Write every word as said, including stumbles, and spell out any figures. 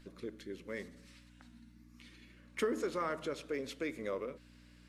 clipped his wing. Truth, as I've just been speaking of it,